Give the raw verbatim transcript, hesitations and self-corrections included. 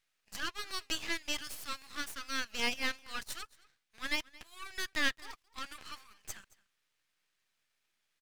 जब म बिहान मेरो समूहसँग व्यायाम गर्छु मलाई पूर्णताको अनुभव हुन्छ।